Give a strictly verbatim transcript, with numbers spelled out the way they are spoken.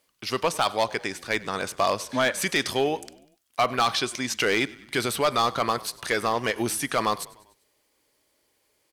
je veux pas savoir que t'es straight dans l'espace. Ouais. Si t'es trop obnoxiously straight, que ce soit dans comment tu te présentes, mais aussi comment tu